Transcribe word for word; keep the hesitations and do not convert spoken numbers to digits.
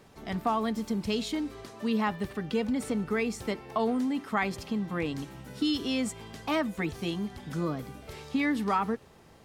and fall into temptation, we have the forgiveness and grace that only Christ can bring. He is everything good. Here's Robert.